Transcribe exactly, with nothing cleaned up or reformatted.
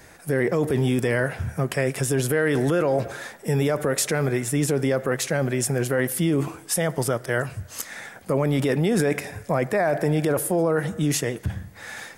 very open U there, okay, because there's very little in the upper extremities. These are the upper extremities, and there's very few samples up there. But when you get music like that, then you get a fuller U shape.